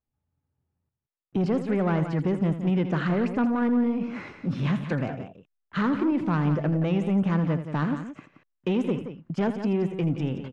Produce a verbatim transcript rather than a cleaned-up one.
You just realized your business needed to hire someone yesterday. How can you find amazing candidates fast? Easy. Just use Indeed.